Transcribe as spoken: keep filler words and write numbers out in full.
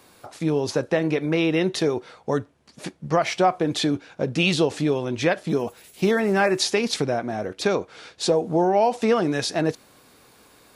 fuels that then get made into or f- brushed up into a diesel fuel and jet fuel here in the United States, for that matter, too. So we're all feeling this, and it's